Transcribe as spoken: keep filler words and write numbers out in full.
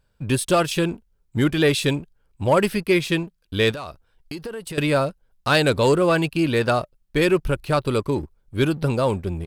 Distortion, mutilation, modification లేదా ఇతర చర్య ఆయన గౌరవానికి లేదా పేరు ప్రఖ్యాతులకు విరుద్ధంగా ఉంటుంది.